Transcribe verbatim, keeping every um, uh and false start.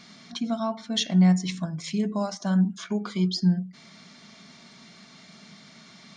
Der aktive Raubfisch ernährt sich von Vielborstern, Flohkrebsen,